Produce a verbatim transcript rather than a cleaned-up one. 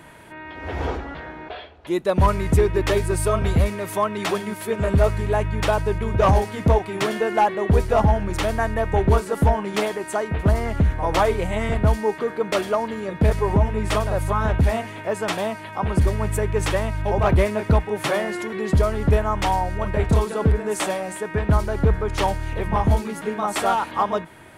Get that money till the days are sunny. Ain't it funny when you feeling lucky like you about to do the hokey pokey? Win the lotto with the homies, man, I never was a phony. Had a tight plan, my right hand, no more cooking bologna and pepperonis on that frying pan. As a man, I must go and take a stand. Hope I gain a couple fans through this journey that I'm on. One day toes up in the sand, sipping on that good Patron. If my homies leave my side, I'ma